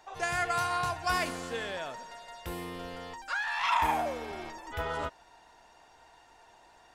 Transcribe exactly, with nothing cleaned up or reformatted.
They're all wasted.